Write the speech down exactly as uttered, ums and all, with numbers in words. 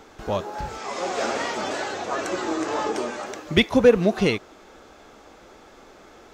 পথ। বিক্ষোভের মুখে